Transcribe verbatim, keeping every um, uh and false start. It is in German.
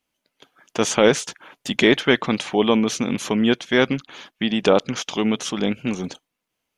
Das heißt, die Gateway-Controller müssen informiert werden, wie die Datenströme zu lenken sind.